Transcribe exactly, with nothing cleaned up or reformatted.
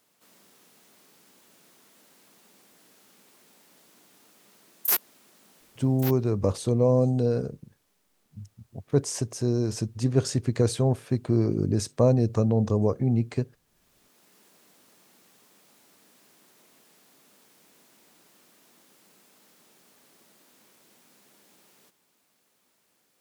Tout de Barcelone. euh, En fait, cette, euh, cette diversification fait que l'Espagne est un endroit unique.